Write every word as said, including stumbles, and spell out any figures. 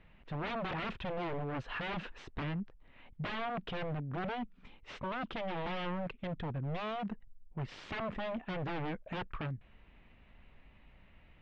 So when the afternoon was half spent, down came the goody, sneaking along into the mead with something under her apron.